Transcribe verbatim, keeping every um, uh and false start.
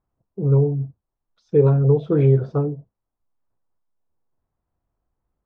Não, sei lá, não sugiro, sabe?